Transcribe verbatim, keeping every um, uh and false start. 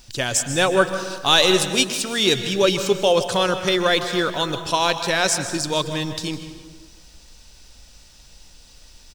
Podcast Network. Uh, it is week three of B Y U football with Connor Pay right here on the podcast, and please welcome in Team